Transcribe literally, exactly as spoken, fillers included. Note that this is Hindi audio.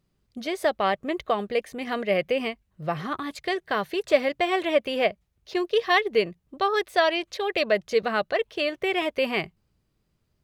जिस अपार्टमेंट कॉम्प्लेक्स में हम रहते हैं वहाँ आजकल काफ़ी चहल पहल रहती है क्योंकि हर दिन बहुत सारे छोटे बच्चे वहाँ पर खेलते रहते हैं।